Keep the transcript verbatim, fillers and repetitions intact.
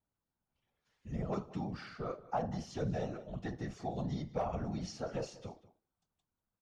Les retouches additionnelles ont été fournies par Luis Resto.